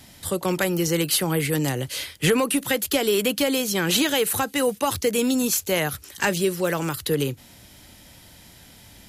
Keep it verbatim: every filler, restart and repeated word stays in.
campagne des élections régionales. Je m'occuperai de Calais et des Calaisiens. J'irai frapper aux portes des ministères, aviez-vous alors martelé.